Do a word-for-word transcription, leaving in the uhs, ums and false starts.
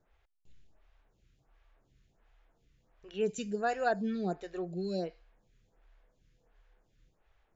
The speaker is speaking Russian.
Я тебе говорю одно, а ты другое.